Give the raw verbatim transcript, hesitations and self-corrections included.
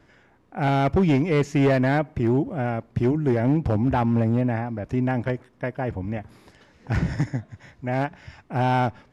ผู้หญิงเอเชียนะผิวผิวเหลืองผมดำอะไรเงี้ยนะฮะแบบที่นั่งใกล้ๆผมเนี่ยนะ